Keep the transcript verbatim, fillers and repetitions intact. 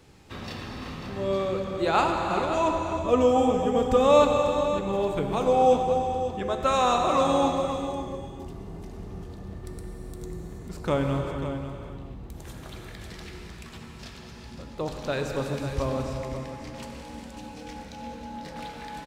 Äh, ja, hallo? Hallo, jemand da? Limmerhoffel, hallo? Jemand da? Hallo? Ist keiner, ist keiner. Doch, da ist was Unsichtbares.